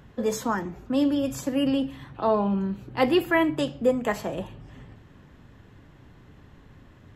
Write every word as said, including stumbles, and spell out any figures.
This one, maybe it's really um a different take din kasi.